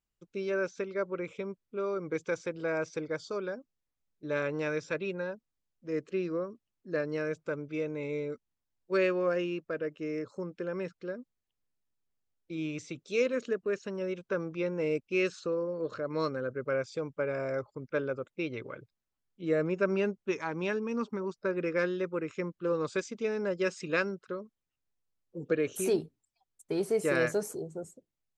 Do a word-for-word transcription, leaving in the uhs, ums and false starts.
tortilla de acelga, por ejemplo, en vez de hacer la acelga sola, la añades harina de trigo, le añades también eh, huevo ahí para que junte la mezcla. Y si quieres, le puedes añadir también eh, queso o jamón a la preparación para juntar la tortilla igual. Y a mí también, pe- a mí al menos me gusta agregarle, por ejemplo, no sé si tienen allá cilantro, un perejil, Sí, sí, sí, sí, ya, eso sí, eso sí.